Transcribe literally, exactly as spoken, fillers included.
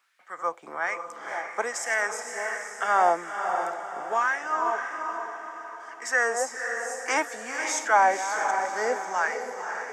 provoking, right? But it says, um, while, it says, if you strive to live life